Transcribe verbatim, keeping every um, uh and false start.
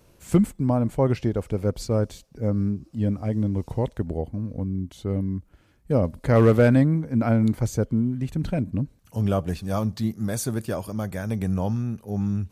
fünften Mal in Folge steht auf der Website, ähm, ihren eigenen Rekord gebrochen. Und ähm, ja, Caravanning in allen Facetten liegt im Trend, ne? Unglaublich, ja. Und die Messe wird ja auch immer gerne genommen, um